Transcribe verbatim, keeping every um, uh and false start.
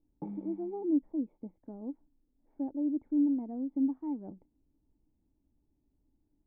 It was a lonely place, this grove, for it lay between the meadows and the high road.